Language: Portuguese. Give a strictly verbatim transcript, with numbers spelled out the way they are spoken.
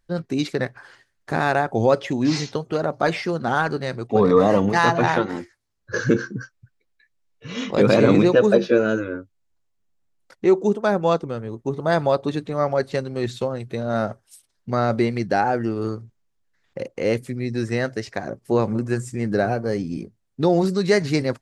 gigantesca, né? Caraca, Hot Wheels, então tu era apaixonado, né, meu Pô, colega? eu era muito Caraca, apaixonado. Eu Hot era Wheels, eu muito curto, apaixonado mesmo. eu curto mais moto, meu amigo. Eu curto mais moto. Hoje eu tenho uma motinha do meu sonho, tenho uma, uma B M W F mil e duzentos, cara. Porra, mil e duzentos cilindrada e não uso no dia a dia, né?